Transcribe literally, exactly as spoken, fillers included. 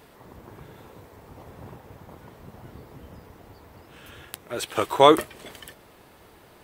As per quote,